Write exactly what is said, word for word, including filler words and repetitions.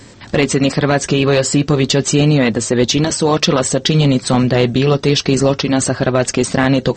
Predsjednik Hrvatske Ivo Josipović ocijenio je da se većina suočila sa činjenicom da je bilo teških zločina sa hrvatske strane tokom